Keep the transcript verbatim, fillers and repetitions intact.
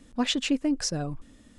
Why should she think so?